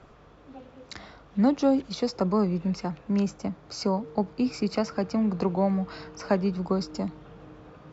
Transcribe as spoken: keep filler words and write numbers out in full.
ну джой еще с тобой увидимся вместе все об их сейчас хотим к другому сходить в гости